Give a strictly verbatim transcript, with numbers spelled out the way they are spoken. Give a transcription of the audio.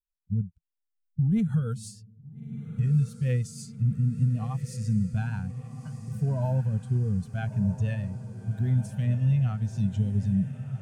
would rehearse in the space, in, in, in the offices in the back, before all of our tours back in the day. The Green's family, obviously Joe was in